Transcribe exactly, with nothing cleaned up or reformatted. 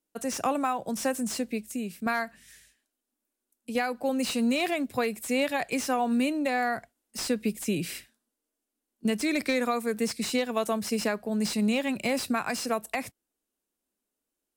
Dat is allemaal ontzettend subjectief. Maar jouw conditionering projecteren is al minder subjectief. Natuurlijk kun je erover discussiëren wat dan precies jouw conditionering is. Maar als je dat echt